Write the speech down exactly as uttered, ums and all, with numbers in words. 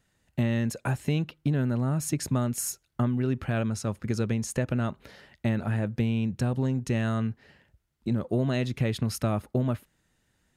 And I think, you know, in the last six months, I'm really proud of myself because I've been stepping up and I have been doubling down, you know, all my educational stuff, all my